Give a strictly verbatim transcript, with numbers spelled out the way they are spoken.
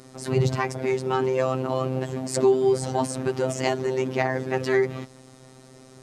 Swedish taxpayers' money on, on schools, hospitals, elderly care, better